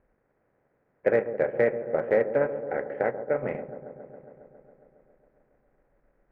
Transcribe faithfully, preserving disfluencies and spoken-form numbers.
trenta-set pessetes exactament.